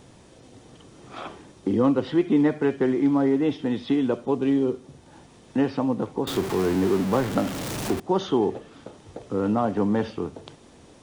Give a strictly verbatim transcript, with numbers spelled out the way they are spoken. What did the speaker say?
I onda svi ti neprijatelji imaju jedinstveni cilj da podriju ne samo da Kosovo, nego baš da u Kosovu nađu mjesto